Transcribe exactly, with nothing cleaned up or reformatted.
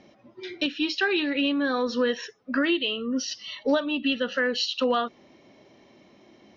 If you start your emails with "Greetings, let me be the first to welcome."